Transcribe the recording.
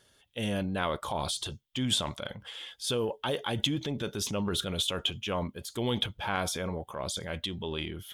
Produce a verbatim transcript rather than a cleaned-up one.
and now it costs to do something. So I, I do think that this number is going to start to jump. It's going to pass Animal Crossing, I do believe.